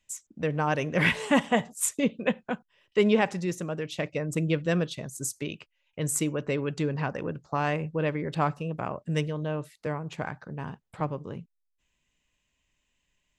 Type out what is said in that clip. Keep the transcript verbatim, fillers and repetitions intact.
they're nodding their heads, you know, then you have to do some other check-ins and give them a chance to speak and see what they would do and how they would apply whatever you're talking about. And then you'll know if they're on track or not, probably.